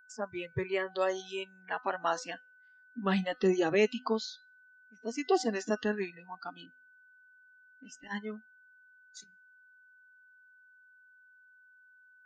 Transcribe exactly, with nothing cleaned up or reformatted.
también peleando ahí en la farmacia. Imagínate, diabéticos. Esta situación está terrible, Juan Camilo. Este año, sí.